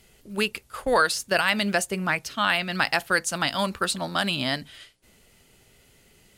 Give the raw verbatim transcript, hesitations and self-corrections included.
week course that I'm investing my time and my efforts and my own personal money in,